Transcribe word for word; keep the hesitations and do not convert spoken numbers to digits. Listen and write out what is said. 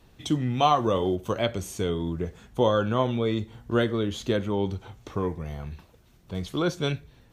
tomorrow for episode for our normally regular scheduled program. Thanks for listening.